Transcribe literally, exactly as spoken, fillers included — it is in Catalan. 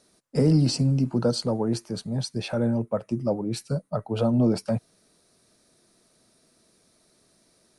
Ell i cinc diputats laboristes més deixaren el Partit Laborista acusant-lo d'estar infiltrat.